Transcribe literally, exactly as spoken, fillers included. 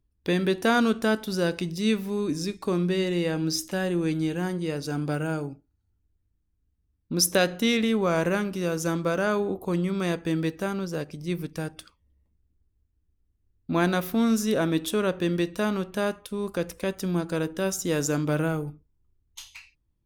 Pembe tano tatu za kijivu ziko mbele ya mstari wenye rangi ya zambarau. Mstatili wa rangi ya zambarau uko nyuma ya pembe tano za kijivu tatu. Mwanafunzi amechora pembe tano tatu katikati mwa karatasi ya zambarau.